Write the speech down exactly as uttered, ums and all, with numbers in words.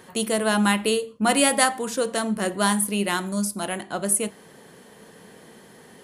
ભક્તિ કરવા માટે મર્યાદા પુરુષોત્તમ ભગવાન શ્રી રામનું સ્મરણ અવશ્ય